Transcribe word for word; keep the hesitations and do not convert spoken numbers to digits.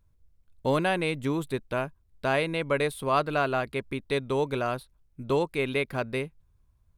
ਉਹਨਾਂ ਨੇ ਜੂਸ ਦਿੱਤਾ, ਤਾਏ ਨੇ ਬੜੇ ਸੁਆਦ ਲਾ ਲਾ ਕੇ ਪੀਤੇ ਦੋ ਗਲਾਸ, ਦੋ ਕੇਲੇ ਖਾਧੇ.